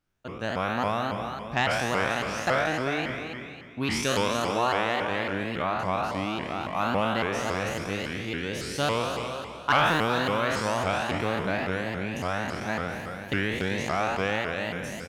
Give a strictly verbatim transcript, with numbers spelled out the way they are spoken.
The past we still love what one day so I go back